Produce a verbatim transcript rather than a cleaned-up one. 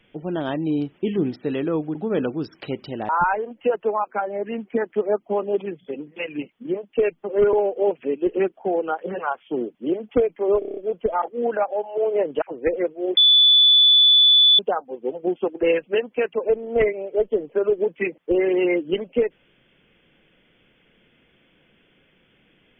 ubona ngani ilungiselelwe ukuthi kube lokuzikhethela. Hayi imithetho ngakhanyela imithetho ekhona elizweni leli imithetho ovele ekhona engasuki imithetho yokuthi akula omunye njaze ebusa intambo zombuso kule imithetho eminingi etshengisela ukuthi eh imithetho